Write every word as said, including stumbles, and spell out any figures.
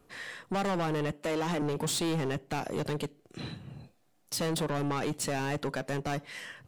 varovainen, ettei lähde niin kuin siihen, että jotenkin sensuroimaan itseään etukäteen tai,